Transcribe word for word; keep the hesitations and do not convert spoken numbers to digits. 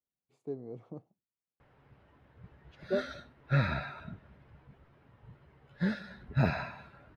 İstemiyorum.